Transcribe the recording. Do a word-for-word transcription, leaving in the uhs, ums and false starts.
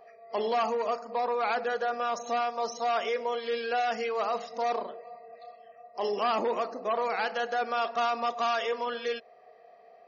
الله أكبر عدد ما صام صائم لله وأفطر. الله أكبر عدد ما قام قائم لله